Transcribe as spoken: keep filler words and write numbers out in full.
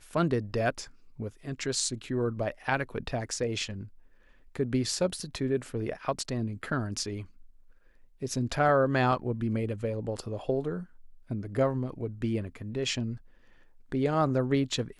funded debt with interest secured by adequate taxation could be substituted for the outstanding currency, its entire amount would be made available to the holder, and the government would be in a condition beyond the reach of